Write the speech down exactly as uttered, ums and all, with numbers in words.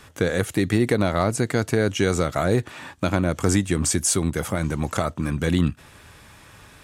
Der F D P-Generalsekretär Djerzaray nach einer Präsidiumssitzung der Freien Demokraten in Berlin.